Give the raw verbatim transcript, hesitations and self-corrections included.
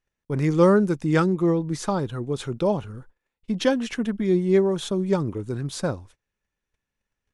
When he learned that the young girl beside her was her daughter, he judged her to be a year or so younger than himself.